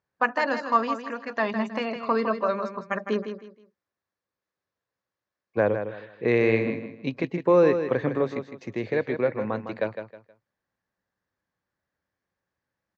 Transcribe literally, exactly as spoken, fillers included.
Parte de los hobbies, creo que también este hobby lo podemos compartir. Claro. Eh, ¿y qué tipo de, por ejemplo, si si te dijera películas románticas,